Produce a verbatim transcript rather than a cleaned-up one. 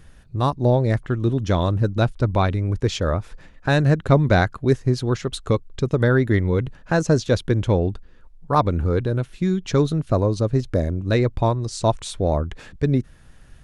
Not long after Little John had left abiding with the sheriff, and had come back with his worship's cook to the merry greenwood, as has just been told, Robin Hood and a few chosen fellows of his band lay upon the soft sward beneath